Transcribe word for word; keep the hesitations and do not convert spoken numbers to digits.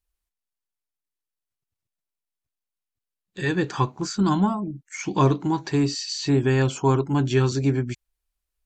Evet haklısın ama su arıtma tesisi veya su arıtma cihazı gibi bir